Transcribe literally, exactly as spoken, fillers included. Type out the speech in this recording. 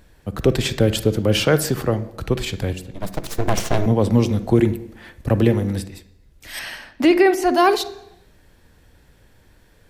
Кто-то считает, что это большая цифра, кто-то считает, что недостаточно большая, но, возможно, корень проблемы именно здесь. Двигаемся дальше.